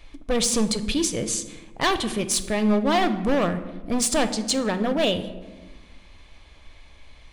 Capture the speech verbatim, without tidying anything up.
Bursting to pieces, out of it sprang a wild boar and started to run away.